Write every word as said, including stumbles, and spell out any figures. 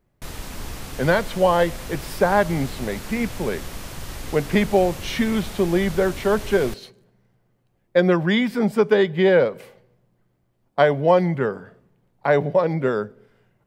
And that's why it saddens me deeply when people choose to leave their churches. And the reasons that they give, I wonder, I wonder,